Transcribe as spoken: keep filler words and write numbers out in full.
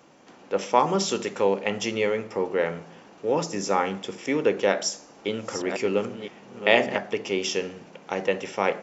the pharmaceutical engineering programme was designed to fill the gaps in curriculum and application identified